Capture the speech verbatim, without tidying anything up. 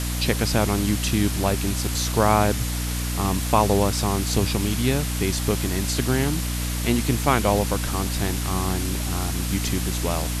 check us out on YouTube, like and subscribe. Um, follow us on social media, Facebook and Instagram. And you can find all of our content on um, YouTube as well.